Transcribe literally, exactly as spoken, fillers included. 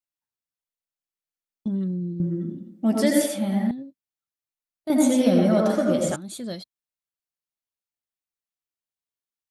嗯，我之前但其实也没有特别详细的